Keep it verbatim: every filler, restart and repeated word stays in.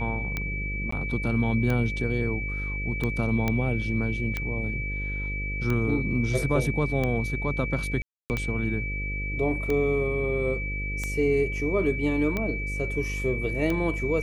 bah, totalement bien, je dirais, ou, ou totalement mal, j'imagine, tu vois. Et Je, Mm, je sais pas, c'est Exactement. quoi ton, c'est quoi ta perspective toi, sur l'idée? Donc, euh, c'est, tu vois, le bien et le mal, ça touche vraiment, tu vois.